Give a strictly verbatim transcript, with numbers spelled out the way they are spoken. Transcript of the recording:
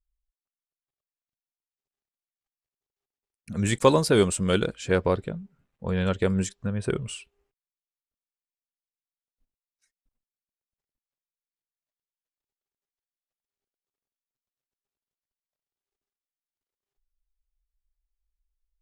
Müzik falan seviyor musun böyle şey yaparken? Oyun oynarken müzik dinlemeyi seviyor musun?